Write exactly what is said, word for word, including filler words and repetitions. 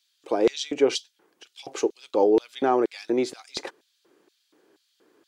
players who just, just pops up with a goal every now and again, and he's that he's